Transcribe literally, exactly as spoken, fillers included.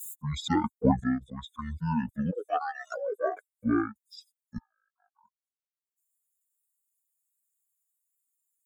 reset for the voice changer. It's a little better than the robot, but